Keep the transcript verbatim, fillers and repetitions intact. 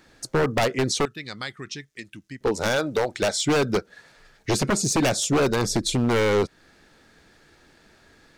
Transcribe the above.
by inserting a microchip into people's hands. Donc, la Suède, je ne sais pas si c'est la Suède, hein, c'est une... Euh,